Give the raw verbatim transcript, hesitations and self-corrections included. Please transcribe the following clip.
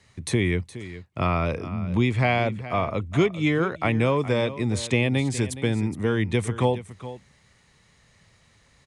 to you. To you. Uh, uh, we've had, we've had uh, a good uh, year. Good year. I know that I know in the standings, standings it's been very difficult. Very difficult.